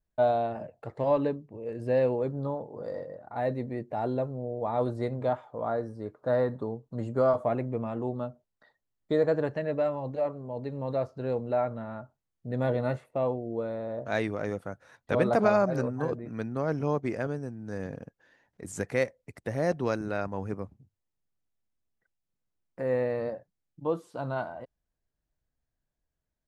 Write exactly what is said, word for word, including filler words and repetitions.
كطالب زي وابنه عادي بيتعلم وعاوز ينجح وعايز يجتهد ومش بيقف عليك بمعلومة. في دكاترة تانية بقى مواضيع مواضيع مواضيع صدريهم، لا أنا دماغي ناشفة ولا ايوه ايوه فعلا. طب أقول انت لك على بقى من حاجة والحاجة النوع دي. من النوع اللي هو بيؤمن ان الذكاء اجتهاد ولا موهبة؟ آه، بص أنا